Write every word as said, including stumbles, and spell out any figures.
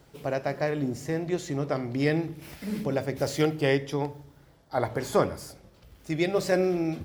para atacar el incendio, sino también por la afectación que ha hecho a las personas. Si bien no se han